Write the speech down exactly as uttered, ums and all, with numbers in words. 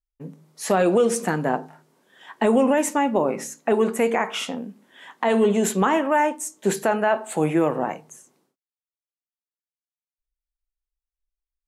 So I will stand up. I will raise my voice. I will take action. I will use my rights to stand up for your rights.